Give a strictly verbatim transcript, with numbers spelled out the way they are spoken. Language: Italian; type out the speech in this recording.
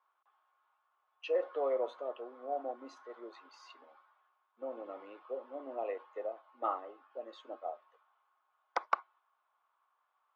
Certo ero stato un uomo misteriosissimo, non un amico, non una lettera, mai, da nessuna parte.